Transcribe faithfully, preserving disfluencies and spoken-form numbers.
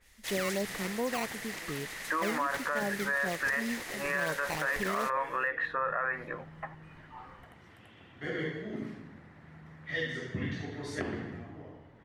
Jailer trembled at his bed, only to find himself seized and held by along Lakeshore Avenue. Very cool. Heads of political process.